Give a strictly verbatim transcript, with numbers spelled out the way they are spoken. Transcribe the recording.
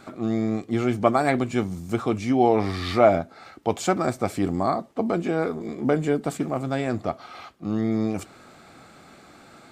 jeżeli w badaniach będzie wychodziło, że potrzebna jest ta firma, to będzie, będzie ta firma wynajęta.